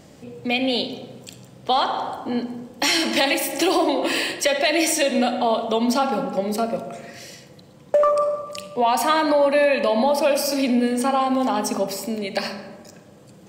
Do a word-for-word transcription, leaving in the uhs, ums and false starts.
many, but very strong Japanese 어, 넘사벽, 넘사벽. 와사노를 넘어설 수 있는 사람은 아직 없습니다.